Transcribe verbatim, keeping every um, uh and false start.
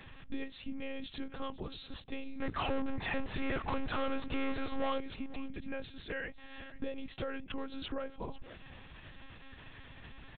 This he managed to accomplish, sustaining the cold intensity of Quintana's gaze as long as he deemed it necessary. Then he started towards his rifle.